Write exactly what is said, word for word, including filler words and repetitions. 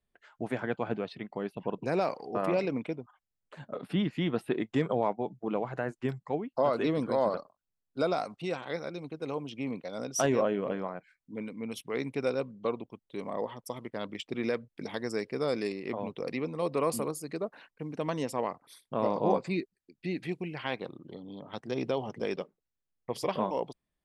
وفي حاجات واحد وعشرين كويسه برضو. لا لا، وفي اقل من كده. ففي في بس الجيم، او عب- ولو واحد عايز جيم قوي اه هتلاقيه في جيمنج الرينج ده. اه. لا لا، في حاجات اقل من كده اللي هو مش جيمنج. يعني انا لسه ايوه جايب ايوه ايوه عارف. من من اسبوعين كده لاب، برضو كنت مع واحد صاحبي كان بيشتري لاب لحاجه زي كده لابنه اه. تقريبا، اللي هو دراسه م. بس كده. كان ب تمانية سبعة. اه فهو اه في في في كل حاجه، يعني هتلاقي ده وهتلاقي ده. فبصراحه اه. هو